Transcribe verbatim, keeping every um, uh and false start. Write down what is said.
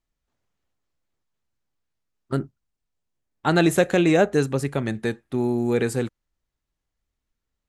An- Analiza calidad es básicamente tú eres el